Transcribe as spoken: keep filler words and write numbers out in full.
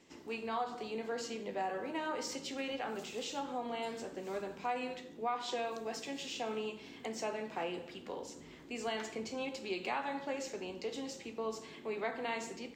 We acknowledge that the University of Nevada-Reno is situated on the traditional homelands of the Northern Paiute, Washoe, Western Shoshone, and Southern Paiute peoples. These lands continue to be a gathering place for the indigenous peoples, and we recognize the deep